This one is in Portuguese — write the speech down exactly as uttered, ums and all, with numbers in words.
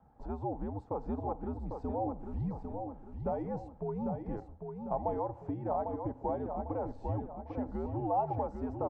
resolvemos fazer uma transmissão ao vivo da Expo Inter, a maior feira agropecuária do Brasil, chegando lá numa sexta-feira.